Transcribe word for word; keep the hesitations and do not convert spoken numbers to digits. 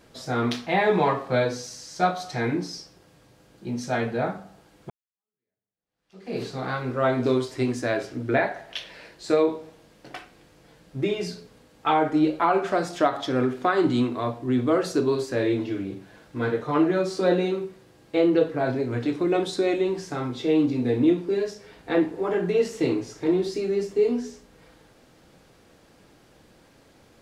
some amorphous substance inside the. Okay, so I'm drawing those things as black. So these are the ultrastructural finding of reversible cell injury: mitochondrial swelling, endoplasmic reticulum swelling, some change in the nucleus. And what are these things? Can you see these things?